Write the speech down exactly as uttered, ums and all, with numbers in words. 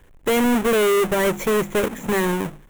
Thin blue by T six now.